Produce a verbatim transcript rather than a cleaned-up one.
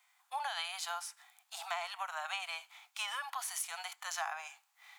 Uno de ellos, Ismael Bordavere, quedó en posesión de esta llave.